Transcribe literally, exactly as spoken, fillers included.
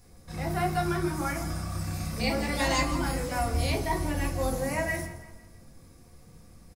Esta está más mejor. Esta es para, esta es para correr.